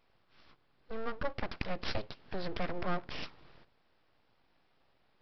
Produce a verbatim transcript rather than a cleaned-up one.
Не могу подключить Sberbox.